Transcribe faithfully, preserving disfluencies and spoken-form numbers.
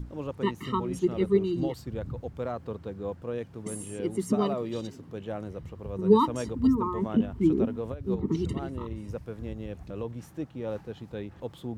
no można powiedzieć symboliczna, ale Mossir jako operator tego projektu będzie ustalał i on jest odpowiedzialny za przeprowadzenie samego postępowania przetargowego, utrzymanie i zapewnienie logistyki, ale też i tej obsługi